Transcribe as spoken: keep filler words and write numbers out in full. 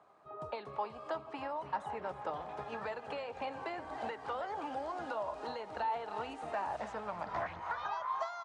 El Pollito Pío ha sido todo. Y ver que gente de todo el mundo le trae risa, eso es lo mejor.